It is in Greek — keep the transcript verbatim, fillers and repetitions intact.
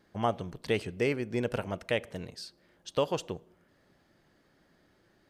ομάτων που τρέχει ο David είναι πραγματικά εκτενής. Στόχος του: